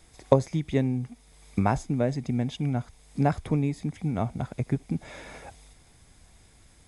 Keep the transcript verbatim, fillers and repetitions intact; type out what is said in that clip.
aus Libyen massenweise die Menschen nach, nach Tunesien fliehen, auch nach Ägypten.